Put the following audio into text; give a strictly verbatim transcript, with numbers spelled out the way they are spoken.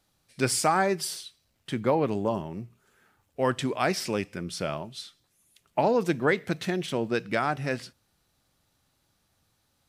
decides to go it alone or to isolate themselves, all of the great potential that God has